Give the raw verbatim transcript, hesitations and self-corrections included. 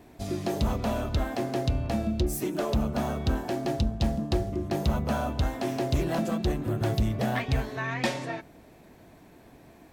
Wababa, sina wababa, wababa, ila twapendwa na vidada.